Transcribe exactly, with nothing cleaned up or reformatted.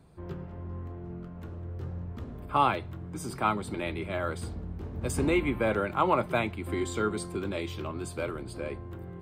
Hi, this is Congressman Andy Harris. As a Navy veteran, I want to thank you for your service to the nation on this Veterans Day.